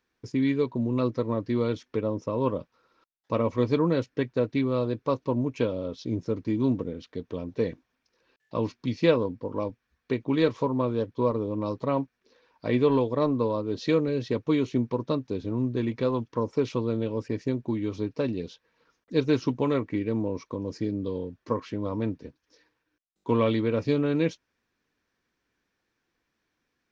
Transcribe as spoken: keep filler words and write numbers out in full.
recibido como una alternativa esperanzadora para ofrecer una expectativa de paz por muchas incertidumbres que plantea. Auspiciado por la peculiar forma de actuar de Donald Trump, ha ido logrando adhesiones y apoyos importantes en un delicado proceso de negociación cuyos detalles es de suponer que iremos conociendo próximamente. Con la liberación en este